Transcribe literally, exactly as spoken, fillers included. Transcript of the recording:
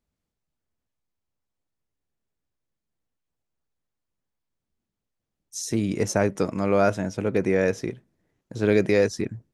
Sí, exacto, no lo hacen, eso es lo que te iba a decir. Eso es lo que te iba a decir.